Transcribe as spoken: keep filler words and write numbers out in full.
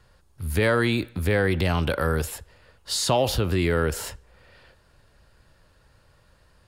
Very, very down to earth, salt of the earth.